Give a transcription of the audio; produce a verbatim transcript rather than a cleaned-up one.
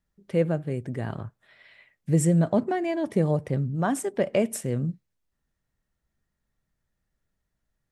טבע ואתגר. וזה מאוד מעניין אותי, רותם, מה זה בעצם